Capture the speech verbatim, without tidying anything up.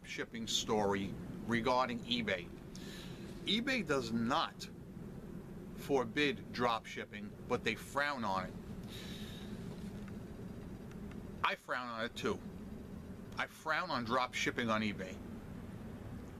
shipping story regarding eBay. eBay does not forbid drop shipping, but they frown on it. I frown on it too. I frown on drop shipping on eBay.